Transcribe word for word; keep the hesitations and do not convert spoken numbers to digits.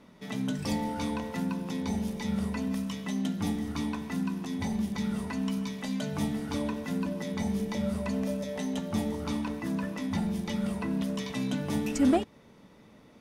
To make